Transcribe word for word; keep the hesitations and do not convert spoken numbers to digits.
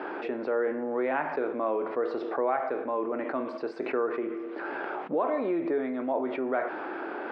are in reactive mode versus proactive mode when it comes to security. What are you doing and what would you recommend?